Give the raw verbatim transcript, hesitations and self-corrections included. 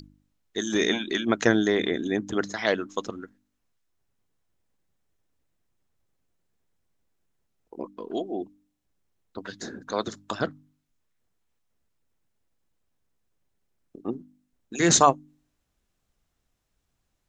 إيه اللي- إيه اللي- إيه المكان اللي, اللي انت مرتاحه له الفتره اللي اوه. طب تقعد في القاهره؟ م? ليه صعب؟